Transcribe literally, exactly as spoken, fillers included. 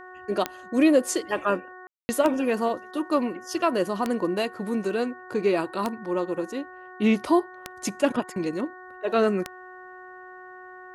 그러니까 우리는 치 약간 일상 중에서 쪼끔 시간 내서 하는 건데 그분들은 그게 약간 뭐라 그러지? 일터? 직장 같은 개념? 약간